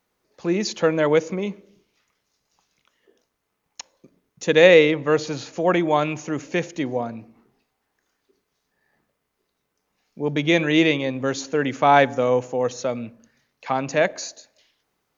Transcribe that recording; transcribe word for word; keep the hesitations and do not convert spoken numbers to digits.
Please turn there with me. Today, verses forty-one through fifty-one. We'll begin reading in verse thirty-five, though, for some context.